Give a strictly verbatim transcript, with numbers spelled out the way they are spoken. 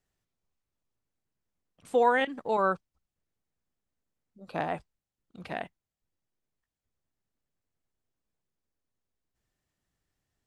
Foreign or okay. Okay.